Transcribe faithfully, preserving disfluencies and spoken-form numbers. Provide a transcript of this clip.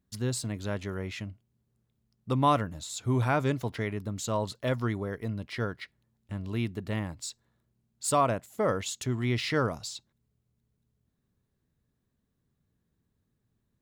Is this an exaggeration? The modernists, who have infiltrated themselves everywhere in the church and lead the dance, sought at first to reassure us.